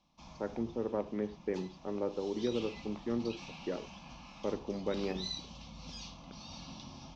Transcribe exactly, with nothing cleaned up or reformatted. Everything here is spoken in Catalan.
S'ha conservat més temps en la teoria de les funcions especials, per conveniència.